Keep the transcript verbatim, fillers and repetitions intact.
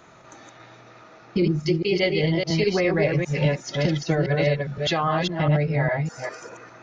He was defeated in a two-way race against Conservative John Henry Harris.